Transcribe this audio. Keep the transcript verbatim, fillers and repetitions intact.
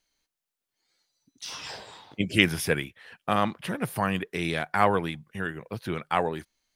in Kansas City. Um, trying to find a uh, hourly. Here we go. Let's do an hourly